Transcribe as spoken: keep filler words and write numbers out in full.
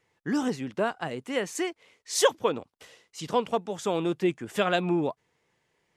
Le résultat a été assez surprenant. Si trente-trois pour cent ont noté que faire l'amour